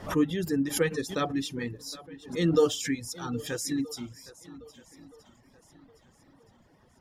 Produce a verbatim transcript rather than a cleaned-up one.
produced in different establishments, industries, and facilities.